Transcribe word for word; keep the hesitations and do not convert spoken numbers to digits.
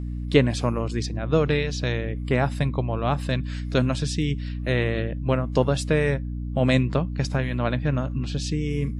quiénes son los diseñadores, eh, qué hacen, cómo lo hacen. Entonces no sé si, eh, bueno, todo este momento que está viviendo Valencia, no, no sé si